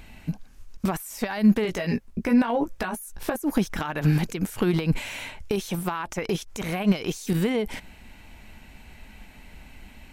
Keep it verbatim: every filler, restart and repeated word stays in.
Was für ein Bild denn? Genau das versuche ich gerade mit dem Frühling. Ich warte, ich dränge, ich will.